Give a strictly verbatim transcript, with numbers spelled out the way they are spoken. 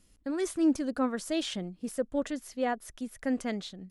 and listening to the conversation, he supported Sviatsky's contention.